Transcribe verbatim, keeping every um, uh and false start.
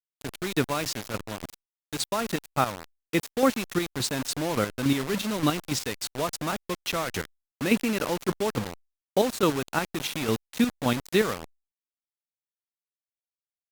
to three devices at once. Despite its power, it's forty-three percent smaller than the original ninety-six watt MacBook charger, making it ultra-portable. Also with ActiveShield two point oh.